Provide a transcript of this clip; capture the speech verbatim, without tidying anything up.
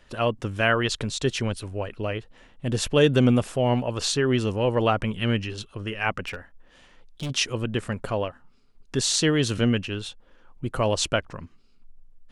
out the various constituents of white light and displayed them in the form of a series of overlapping images of the aperture, each of a different color. This series of images we call a spectrum.